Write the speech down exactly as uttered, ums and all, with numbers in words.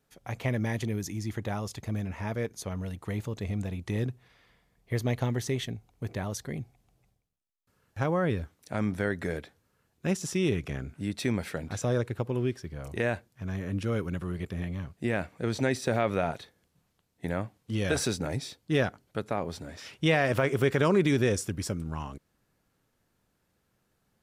I can't imagine it was easy for Dallas to come in and have it, so I'm really grateful to him that he did. Here's my conversation with Dallas Green. How are you? I'm very good. Nice to see you again. You too, my friend. I saw you like a couple of weeks ago. Yeah. And I enjoy it whenever we get to hang out. Yeah, it was nice to have that, you know? Yeah. This is nice. Yeah. But that was nice. Yeah, if I if we could only do this, there'd be something wrong.